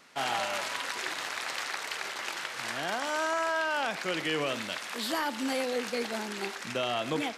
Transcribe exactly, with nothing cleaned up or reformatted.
А, Ольга Ивановна. Жадная Ольга Ивановна. Да, ну... Нет,